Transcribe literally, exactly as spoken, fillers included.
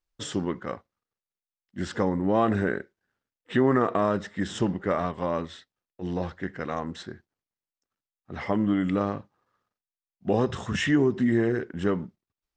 सुबह का, जिसका उन्वान है क्यों ना आज की सुबह का आगाज़ अल्लाह के कलाम से। अल्हम्दुलिल्लाह, बहुत खुशी होती है जब